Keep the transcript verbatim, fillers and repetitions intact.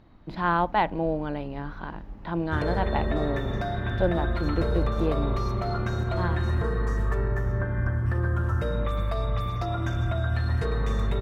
เช้าแปดโมงอะไรเงี้ยค่ะทำงานตั้งแต่แปดโมงจนแบบถึงดึกๆเย็นค่ะ